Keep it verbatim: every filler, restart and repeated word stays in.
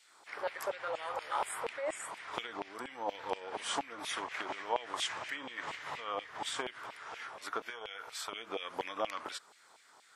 Torej, govorimo o osumljencu, ki je deloval v skupini uh, oseb, za katere seveda bo nadaljna preiskava.